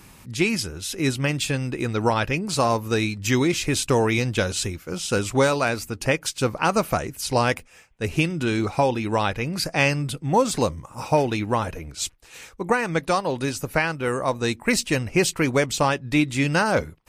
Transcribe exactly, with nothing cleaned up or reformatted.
Jesus is mentioned in the writings of the Jewish historian Josephus, as well as the texts of other faiths like the Hindu holy writings and Muslim holy writings. Well, Graham McDonald is the founder of the Christian history website Did You Know?